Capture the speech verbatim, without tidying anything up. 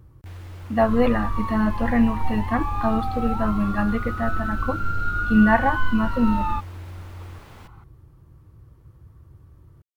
Daudela eta datorren urteetan adosturik dauden galdeketetarako indarra ematen diela.